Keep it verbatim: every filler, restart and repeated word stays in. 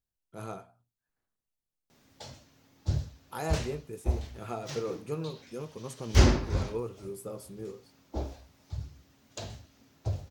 Ajá. Hay ambiente, sí. Ajá, pero yo no, yo no conozco a ningún jugador de los Estados Unidos.